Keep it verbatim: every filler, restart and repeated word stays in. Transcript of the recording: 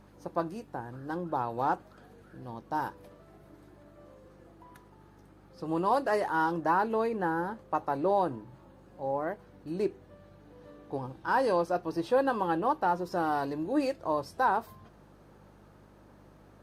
sa pagitan ng bawat nota. Sumunod ay ang daloy na patalon or lip. Kung ang ayos at posisyon ng mga nota so sa limguhit o staff